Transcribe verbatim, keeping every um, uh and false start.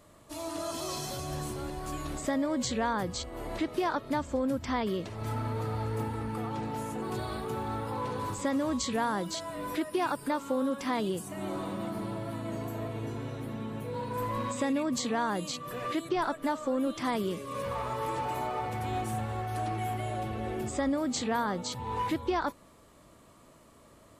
सनोज राज, कृपया अपना फोन उठाइए। सनोज राज, कृपया अपना फोन उठाइए। सनोज राज, कृपया अपना फोन उठाइए। सनोज राज, कृपया